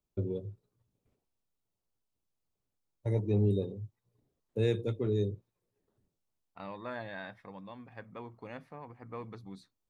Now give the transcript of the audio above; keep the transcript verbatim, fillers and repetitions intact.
حلوة. حاجات جميلة يعني. ايه بتاكل ايه؟ انا والله يعني في رمضان بحب قوي الكنافه وبحب قوي البسبوسه.